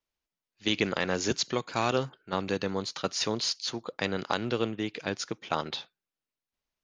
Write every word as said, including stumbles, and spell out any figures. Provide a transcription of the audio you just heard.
Wegen einer Sitzblockade nahm der Demonstrationszug einen anderen Weg als geplant.